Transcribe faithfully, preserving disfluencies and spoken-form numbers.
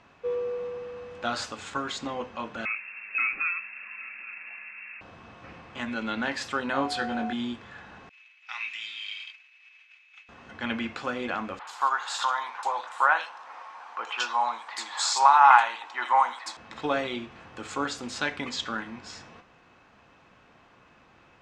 That's the first note of that. And then the next three notes are gonna be on the are gonna be played on the first string, twelfth fret, but you're going to slide, you're going to play the first and second strings